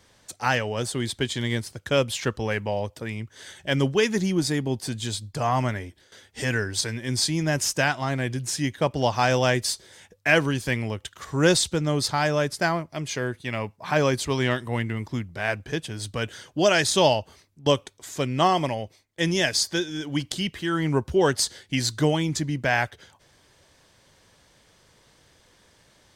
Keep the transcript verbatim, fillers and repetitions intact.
Iowa, so he's pitching against the Cubs triple A ball team, and the way that he was able to just dominate hitters and, and seeing that stat line, I did see a couple of highlights. Everything looked crisp in those highlights. Now, I'm sure, you know, highlights really aren't going to include bad pitches, but what I saw looked phenomenal. And yes, the, we keep hearing reports he's going to be back